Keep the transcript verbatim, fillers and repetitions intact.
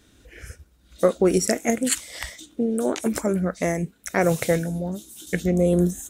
Or wait, is that Addie? No, I'm calling her Ann. I don't care no more if your name's